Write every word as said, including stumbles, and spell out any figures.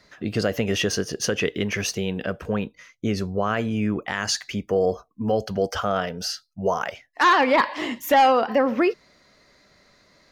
because I think it's just a, such an interesting uh, point, is why you ask people multiple times why. Oh, yeah. So the reason